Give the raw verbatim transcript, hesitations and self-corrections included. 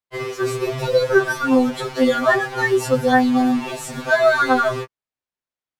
そしてこの部分もちょっと柔らかい素材なんですが、